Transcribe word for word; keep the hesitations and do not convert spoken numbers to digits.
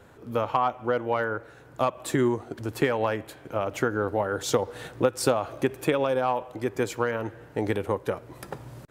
the hot red wire up to the tail light uh, trigger wire. So let's uh, get the tail light out, get this ran, and get it hooked up.